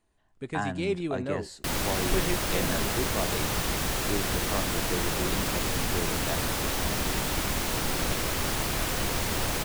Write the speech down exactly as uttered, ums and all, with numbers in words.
Because and he gave you a I note. Guess why but his in everybody is the fact that they would be interested in doing that.